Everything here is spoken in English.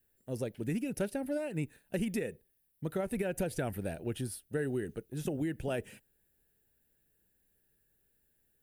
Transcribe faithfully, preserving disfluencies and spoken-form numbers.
I was like, well, did he get a touchdown for that? And he uh, he did. McCarthy got a touchdown for that, which is very weird, but it's just a weird play.